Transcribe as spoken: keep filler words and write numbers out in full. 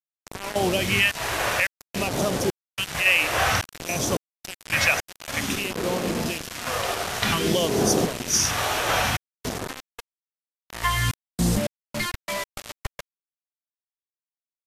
old again. Every time I come to the gate, that's so much I can't go into this world. I love this place.